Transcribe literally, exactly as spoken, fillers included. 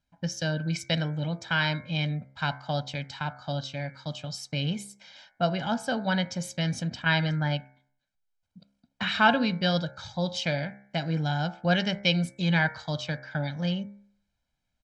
Episode, we spend a little time in pop culture, top culture, cultural space, but we also wanted to spend some time in like, how do we build a culture that we love? What are the things in our culture currently